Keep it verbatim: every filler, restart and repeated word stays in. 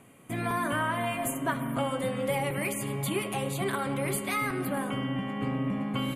My heart is baffled and every situation understands well.